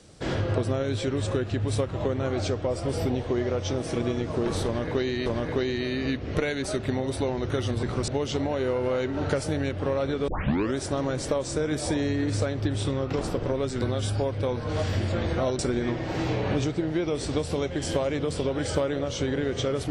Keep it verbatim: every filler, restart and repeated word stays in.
Poznavajući rusku ekipu, svakako je najveća opasnost njihovi igrači na sredini koji su onako i, onako i previsoki, mogu slobodno da kažem. Bože moj, ovaj, kasnije mi je proradio da s nama je stao Seris i samim tim su na dosta prolazili naš sport, ali, ali sredinu. Međutim, vidio se dosta lepih stvari, dosta dobrih stvari u našoj igri večeras.